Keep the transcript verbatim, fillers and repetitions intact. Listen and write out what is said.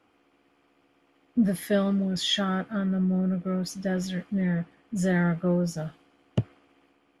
The film was shot on the Monegros Desert near Zaragoza.